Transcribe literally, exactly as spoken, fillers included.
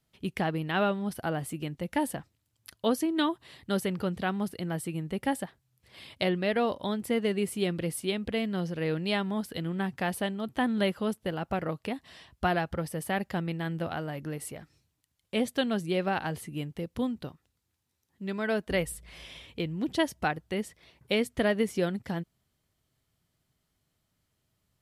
y caminábamos a la siguiente casa. O si no, nos encontramos en la siguiente casa. El mero once de diciembre siempre nos reuníamos en una casa no tan lejos de la parroquia para procesar caminando a la iglesia. Esto nos lleva al siguiente punto. Número tres. En muchas partes es tradición cantar